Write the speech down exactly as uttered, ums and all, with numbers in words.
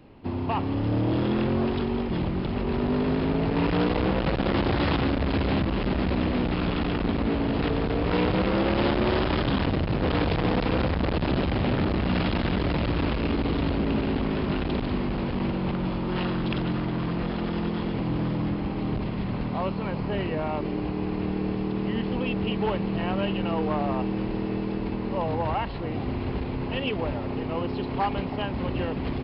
Va. I was gonna say, um, usually people in Canada, you know, uh, well, well, actually, anywhere, you know, it's just common sense when you're